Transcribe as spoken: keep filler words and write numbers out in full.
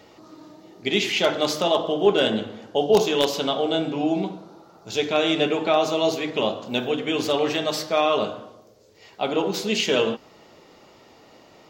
Když však nastala povodeň, obořila se na onen dům, řeka jej nedokázala zvyklat, neboť byl založen na skále. A kdo uslyšel,